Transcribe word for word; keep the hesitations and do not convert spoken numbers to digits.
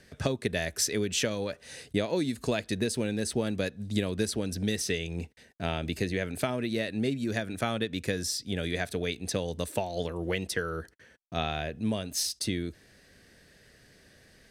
Pokedex, it would show, you know, oh, you've collected this one and this one, but, you know, this one's missing um, because you haven't found it yet. And maybe you haven't found it because, you know, you have to wait until the fall or winter uh, months to